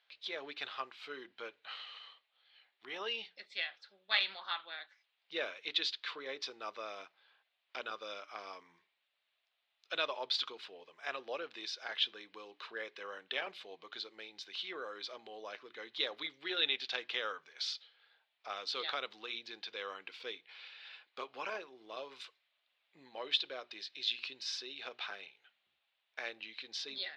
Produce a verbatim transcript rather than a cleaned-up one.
Yeah, we can hunt food, but... Really? It's, yeah, it's way more hard work. Yeah, it just creates another... another, um... another obstacle for them. And a lot of this actually will create their own downfall because it means the heroes are more likely to go, yeah, we really need to take care of this. Uh, so yeah. It kind of leads into their own defeat. But what I love most about this is you can see her pain. And you can see yeah.